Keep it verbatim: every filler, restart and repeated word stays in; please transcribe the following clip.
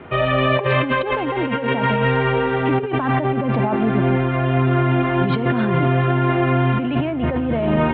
किसी भी बात का सीधा जवाब नहीं देते। विजय कहाँ है? दिल्ली के निकल ही रहे हैं।